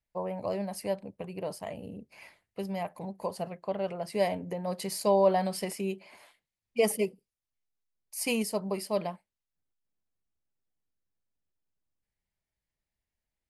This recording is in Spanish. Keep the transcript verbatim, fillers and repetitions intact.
Yo vengo de una ciudad muy peligrosa y pues me da como cosa recorrer la ciudad de, de noche sola, no sé si, si ese, sí, so- voy sola.